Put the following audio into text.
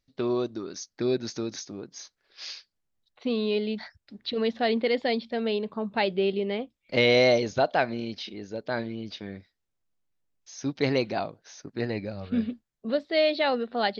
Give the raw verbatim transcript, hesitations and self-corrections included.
Todos, todos, todos, todos. Sim, ele tinha uma história interessante também, né, com o pai dele, né? É, exatamente, exatamente, velho. Super legal, super legal, velho. Você já ouviu falar de